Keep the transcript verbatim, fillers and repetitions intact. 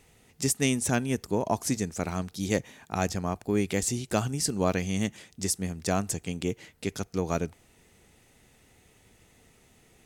جس نے انسانیت کو آکسیجن فراہم کی ہے۔ آج ہم آپ کو ایک ایسی ہی کہانی سنوا رہے ہیں جس میں ہم جان سکیں گے کہ قتل و غارت